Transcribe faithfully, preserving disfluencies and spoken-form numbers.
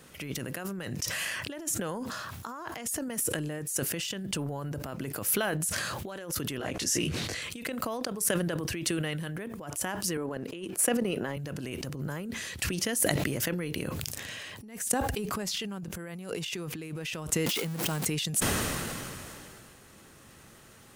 to the government. Let us know, are S M S alerts sufficient to warn the public of floods? What else would you like to see? You can call seven seven three three two nine hundred, WhatsApp zero one eight seven eight nine eight eight nine nine, tweet us at B F M Radio. Next up, a question on the perennial issue of labour shortage in the plantations.